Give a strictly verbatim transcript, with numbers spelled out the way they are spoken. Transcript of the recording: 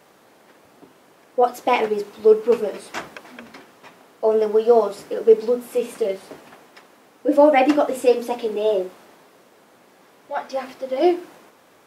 What's better is blood brothers. Only with yours, it'll be blood sisters. We've already got the same second name. What do you have to do?